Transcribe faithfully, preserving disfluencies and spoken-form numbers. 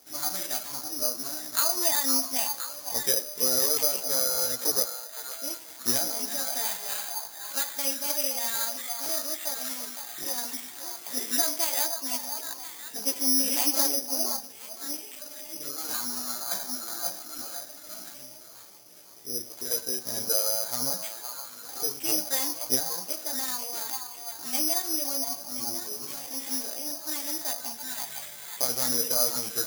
Ông mới ăn một nè. Okay. Well, what about uh, Cobra? Hmm? Yeah. What they very uh very good for um some kind of like the the ankle is good. And uh, how much? Fifteen cents. Yeah. It's about uh, five hundred thousand per